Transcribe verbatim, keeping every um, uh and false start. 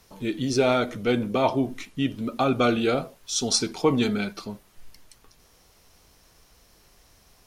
et Isaac ben Baruch ibn Albalia sont ses premiers maîtres.